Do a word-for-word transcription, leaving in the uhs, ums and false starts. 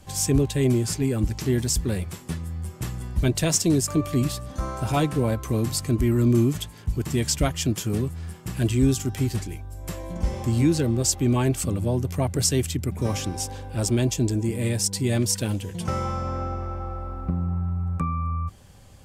simultaneously on the clear display. When testing is complete, the Hygroid probes can be removed with the extraction tool and used repeatedly. The user must be mindful of all the proper safety precautions as mentioned in the A S T M standard.